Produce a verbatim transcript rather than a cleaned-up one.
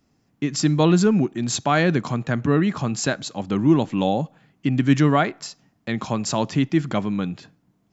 Its symbolism would inspire the contemporary concepts of the rule of law, individual rights, and consultative government.